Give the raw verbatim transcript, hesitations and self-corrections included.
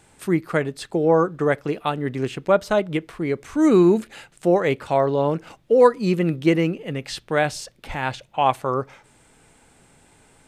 free credit score directly on your dealership website, get pre-approved for a car loan, or even getting an express cash offer